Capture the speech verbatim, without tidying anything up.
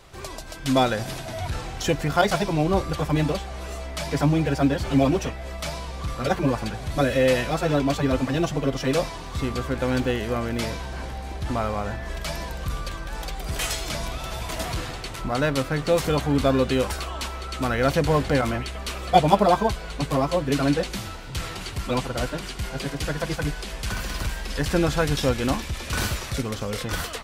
Vale. Si os fijáis, hace como unos desplazamientos que están muy interesantes y mola mucho. La verdad es que mola bastante. Vale, eh, vamos a ayudar, vamos a ayudar al compañero. No sé por qué el otro se ha ido. Sí, perfectamente iba a venir. Vale, vale. Vale, perfecto. Quiero ejecutarlo, tío. Vale, gracias por pegarme. Vale, pues vamos por abajo. Vamos por abajo, directamente. Vale, vamos por acá, este. Este, este, este, este, aquí, este, aquí. Este no sabe que soy aquí, ¿no? Sí que lo sabe, sí.